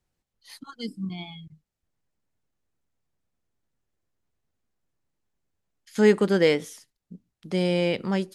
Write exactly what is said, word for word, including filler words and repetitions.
そうですね。そういうことです。で、まあ、一